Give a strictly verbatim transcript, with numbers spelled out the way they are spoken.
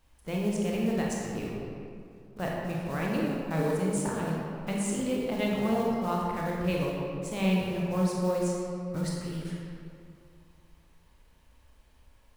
Thing is getting the best of you. But before I knew, I was inside and seated at an oilcloth-covered table, saying in a hoarse voice, "Roast beef."